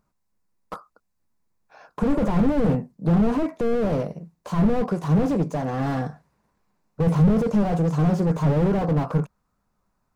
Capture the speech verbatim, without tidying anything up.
그리고 나는 영어 할 때 단어 그 단어집 있잖아. 왜 단어집 해가지고 단어집을 다 외우라고 막 그렇게